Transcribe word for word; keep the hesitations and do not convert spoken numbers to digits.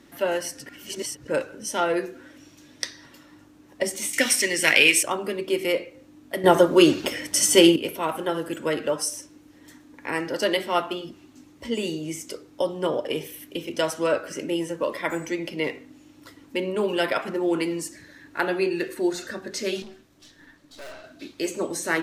first put. So, as disgusting as that is, I'm going to give it another week to see if I have another good weight loss. And I don't know if I'd be pleased or not if, if it does work, because it means I've got to carry on drinking it. I mean, normally I get up in the mornings and I really look forward to a cup of tea. But it's not the same.